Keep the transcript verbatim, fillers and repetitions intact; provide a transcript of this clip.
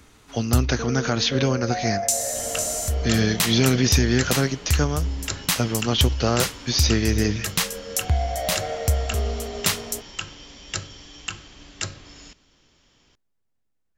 Onların takımına karşı bile oynadık yani. Ee, güzel bir seviyeye kadar gittik ama tabii onlar çok daha üst seviyedeydi.